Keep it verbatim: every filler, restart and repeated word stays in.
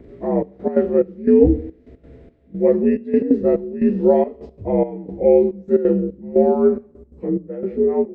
uh, private view, what we did is that we brought um, all the more conventional